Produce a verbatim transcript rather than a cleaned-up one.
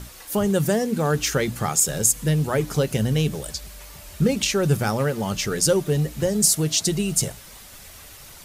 Find the Vanguard tray process, then right-click and enable it. Make sure the Valorant launcher is open, then switch to Detail.